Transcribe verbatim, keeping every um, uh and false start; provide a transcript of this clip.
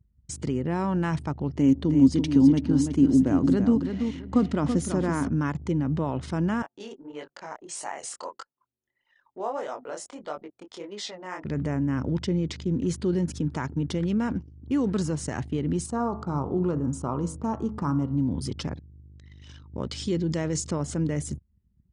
na Fakultetu muzičke umetnosti u Beogradu kod profesora Martina Bolfana i Mirka Isajskog. U ovoj oblasti dobitnik je više nagrada na učeničkim i studentskim takmičenjima i ubrzo se afirmisao kao ugledan solista i kamerni muzičar. Od hiljadu devetsto osamdeset